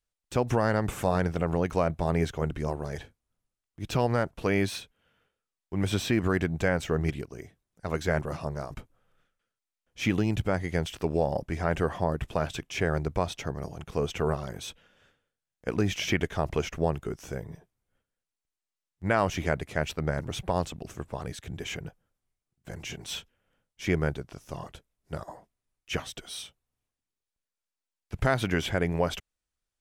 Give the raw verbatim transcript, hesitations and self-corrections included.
Tell Brian I'm fine and that I'm really glad Bonnie is going to be all right. Will you tell him that, please? When Missus Seabury didn't answer immediately, Alexandra hung up. She leaned back against the wall behind her hard plastic chair in the bus terminal and closed her eyes. At least she'd accomplished one good thing. Now she had to catch the man responsible for Bonnie's condition. Vengeance. She amended the thought. No, justice. The passengers heading west